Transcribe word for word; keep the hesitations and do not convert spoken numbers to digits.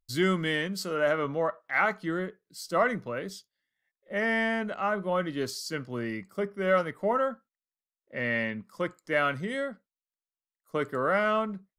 zoom in so that I have a more accurate starting place. And I'm going to just simply click there on the corner and click down here, click around,